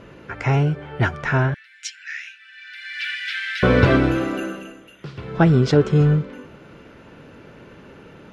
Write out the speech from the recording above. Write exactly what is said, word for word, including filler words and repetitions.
打开，让他进来。欢迎收听